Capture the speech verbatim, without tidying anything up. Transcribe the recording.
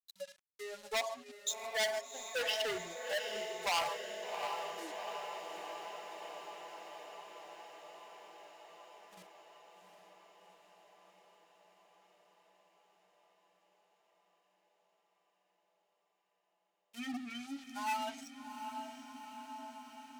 Eu não gosto muito de lugares super cheios, é muito claro. Uhum, nossa.